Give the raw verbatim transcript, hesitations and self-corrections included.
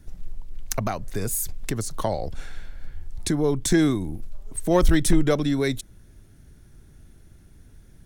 about this, give us a call. two oh two, four three two, W H